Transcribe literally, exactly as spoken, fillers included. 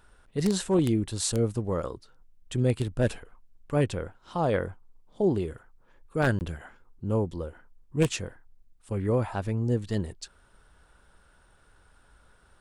It is for you to serve the world, to make it better, brighter, higher, holier, grander, nobler, richer, for your having lived in it.